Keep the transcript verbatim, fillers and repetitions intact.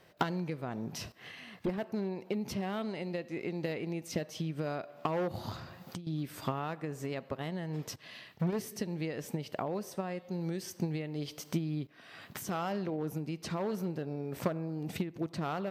angewandt. Wir hatten intern in der, in der Initiative auch die Frage sehr brennend, müssten wir es nicht ausweiten, müssten wir nicht die zahllosen, die Tausenden von viel brutaleren